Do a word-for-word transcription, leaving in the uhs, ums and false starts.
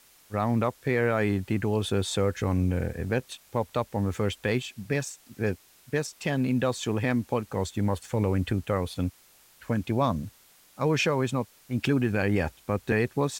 round up here, I did also a search on uh, that popped up on the first page. Best the best ten industrial hemp podcasts you must follow in two thousand twenty-one. Our show is not included there yet, but uh, it was